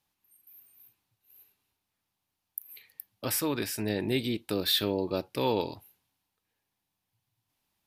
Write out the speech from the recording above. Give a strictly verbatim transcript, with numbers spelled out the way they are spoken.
あ、そうですね。ネギと生姜と、